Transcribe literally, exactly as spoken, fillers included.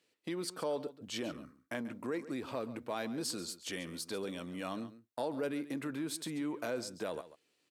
He was called Jim, and greatly hugged by Missus James Dillingham Young, already introduced to you as Della.